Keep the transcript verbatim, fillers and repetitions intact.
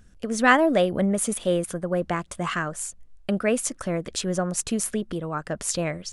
It was rather late when Missus Hayes led the way back to the house, and Grace declared that she was almost too sleepy to walk upstairs.